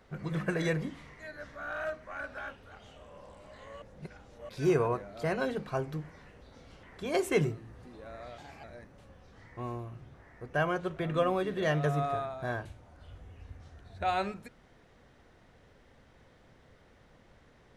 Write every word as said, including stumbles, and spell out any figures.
বুধবারটা আর কি কে বাবা কেন এসে ফালতু কে এসেলি ও তার মানে তোর পেট গরম হয়েছে তুই অ্যান্টাসিড খা হ্যাঁ শান্তি